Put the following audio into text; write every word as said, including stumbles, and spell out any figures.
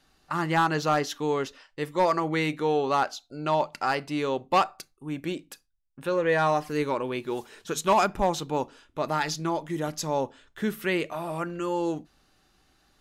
And Januzaj scores. They've got an away goal. That's not ideal. But we beat Villarreal after they got an away goal. So it's not impossible, but that is not good at all. Kufre, oh no.